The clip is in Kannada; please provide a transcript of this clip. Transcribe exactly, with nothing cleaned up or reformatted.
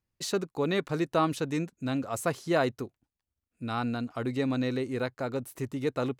ದೇಶದ್ ಕೊನೆ ಫಲಿತಾಂಶದಿಂದ್ ನಂಗ್ ಅಸಹ್ಯ ಆಯ್ತು. ನಾನ್ ನನ್ ಅಡುಗೆಮನೆಲೇ ಇರಕ್ಕಾಗದ್ ಸ್ಥಿತಿಗೆ ತಲುಪಿದೆ.